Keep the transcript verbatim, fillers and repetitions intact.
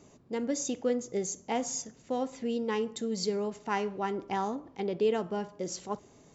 Number sequence is S four three nine two zero five one L and the date of birth is four